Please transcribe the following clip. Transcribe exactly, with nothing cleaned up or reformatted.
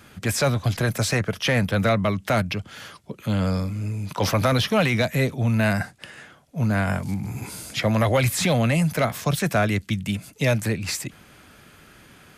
piazzato col trentasei per cento e andrà al ballottaggio eh, confrontandosi con la Lega, è una, una, diciamo una coalizione tra Forza Italia e P D e altre liste.